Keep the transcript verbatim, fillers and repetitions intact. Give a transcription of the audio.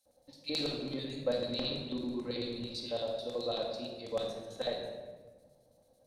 A scale of music by the name do, re, mi, fa, sol, la, ti, e, was synthesized.